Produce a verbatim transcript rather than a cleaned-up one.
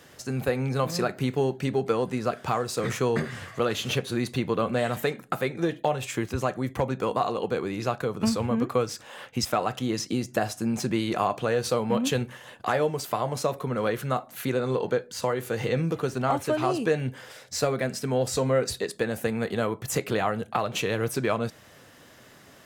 and things, and obviously like people people build these like parasocial relationships with these people, don't they? And I think I think the honest truth is like we've probably built that a little bit with Isak over the mm-hmm. summer, because he's felt like he is he's destined to be our player so much, mm-hmm. and I almost found myself coming away from that feeling a little bit sorry for him, because the narrative has been so against him all summer. It's it's been a thing that, you know, particularly Alan, Alan Shearer, to be honest.